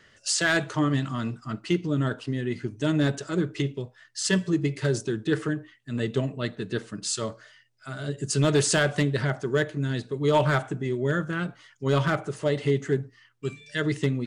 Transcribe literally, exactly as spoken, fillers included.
sad comment on, on people in our community who've done that to other people simply because they're different and they don't like the difference. So uh, it's another sad thing to have to recognize, but we all have to be aware of that. We all have to fight hatred with everything we